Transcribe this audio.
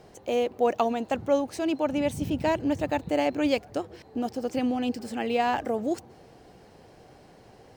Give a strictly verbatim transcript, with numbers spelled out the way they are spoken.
eh, por aumentar producción y por diversificar nuestra cartera de proyectos. Nosotros tenemos una institucionalidad robusta.